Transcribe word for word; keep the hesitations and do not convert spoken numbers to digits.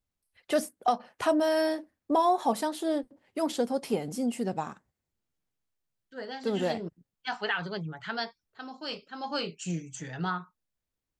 就是哦，他们猫好像是用舌头舔进去的吧？对，但是对不对？就是你要回答我这个问题嘛，他们他们会他们会咀嚼吗？